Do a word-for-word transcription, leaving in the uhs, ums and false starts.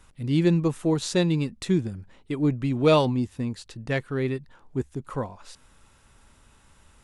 And even before sending it to them, it would be well, methinks, to decorate it with the cross.